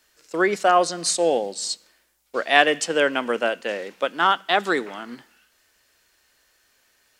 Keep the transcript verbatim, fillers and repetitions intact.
three thousand souls were added to their number that day, but not everyone